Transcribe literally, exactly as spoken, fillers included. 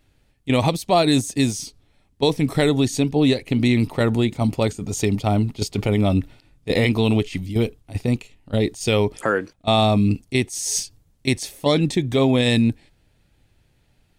You know, HubSpot is is both incredibly simple, yet can be incredibly complex at the same time, just depending on the angle in which you view it, I think, right? So Heard. Um, it's it's fun to go in